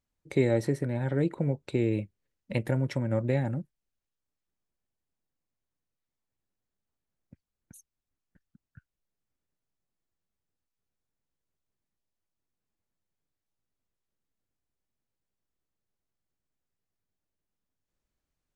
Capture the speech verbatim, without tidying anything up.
que a veces en esa rey como que entra mucho menor de edad, ¿no?